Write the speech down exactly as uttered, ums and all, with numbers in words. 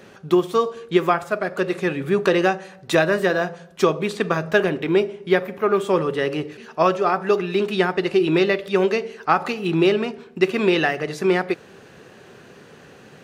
दोस्तों ये WhatsApp app का देखिए रिव्यू करेगा ज़्यादा से ज़्यादा चौबीस से बहत्तर घंटे में ये आपकी प्रॉब्लम सॉल्व हो जाएगी। और जो आप लोग लिंक यहाँ पे देखिए ईमेल ऐड किए होंगे, आपके ईमेल में देखिए मेल आएगा। जैसे मैं यहाँ पे